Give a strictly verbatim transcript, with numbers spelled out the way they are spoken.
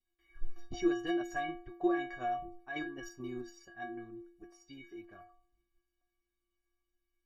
She was then assigned to co-anchor Eyewitness News at noon with Steve Egar.